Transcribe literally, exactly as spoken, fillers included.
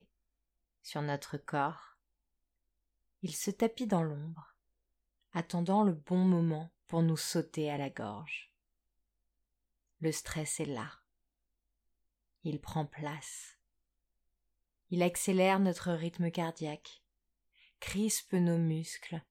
sur notre corps. Il se tapit dans l'ombre, attendant le bon moment pour nous sauter à la gorge. Le stress est là. Il prend place. Il accélère notre rythme cardiaque, crispe nos muscles